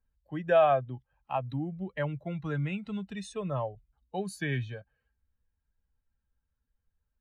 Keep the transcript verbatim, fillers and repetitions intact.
Cuidado! Adubo é um complemento nutricional, ou seja,